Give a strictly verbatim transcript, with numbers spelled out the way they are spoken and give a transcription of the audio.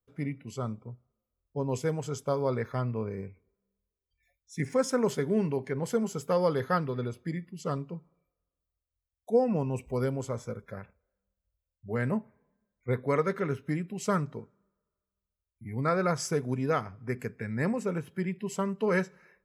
Espíritu Santo o nos hemos estado alejando de Él. Si fuese lo segundo, que nos hemos estado alejando del Espíritu Santo, ¿cómo nos podemos acercar? Bueno, recuerde que el Espíritu Santo, y una de las seguridades de que tenemos el Espíritu Santo es